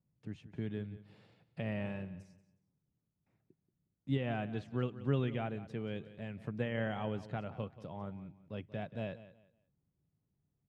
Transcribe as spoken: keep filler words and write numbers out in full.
through Shippuden, and yeah, just really really got into it. And from there, I was kind of hooked on like that that